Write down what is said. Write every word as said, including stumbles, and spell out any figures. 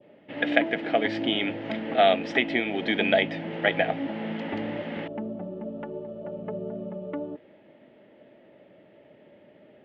effective color scheme. Um, stay tuned, we'll do the night right now.